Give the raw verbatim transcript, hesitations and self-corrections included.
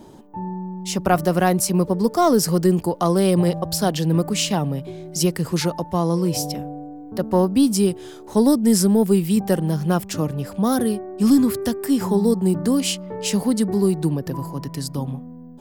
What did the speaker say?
Щоправда, вранці ми поблукали з годинку алеями, обсадженими кущами, з яких уже опало листя. Та по обіді холодний зимовий вітер нагнав чорні хмари і линув такий холодний дощ, що годі було й думати виходити з дому.